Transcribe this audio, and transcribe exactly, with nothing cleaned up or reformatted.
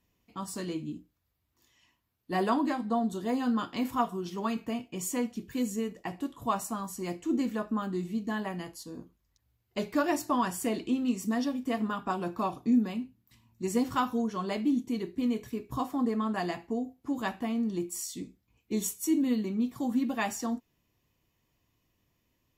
ensoleillée. La longueur d'onde du rayonnement infrarouge lointain est celle qui préside à toute croissance et à tout développement de vie dans la nature. Elle correspond à celle émise majoritairement par le corps humain. Les infrarouges ont l'habilité de pénétrer profondément dans la peau pour atteindre les tissus. Ils stimulent les micro-vibrations